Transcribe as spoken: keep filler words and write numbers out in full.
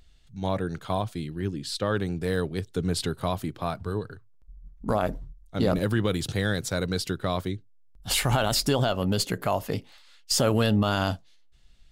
modern coffee, really starting there with the Mister Coffee pot brewer. Right. I yep. mean, everybody's parents had a Mister Coffee. That's right. I still have a Mister Coffee. So when my